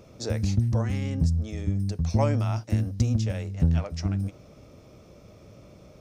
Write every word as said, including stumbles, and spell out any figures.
Music, brand new diploma in D J and electronic music.